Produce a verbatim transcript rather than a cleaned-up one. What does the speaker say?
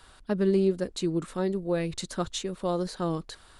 I believe that you would find a way to touch your father's heart.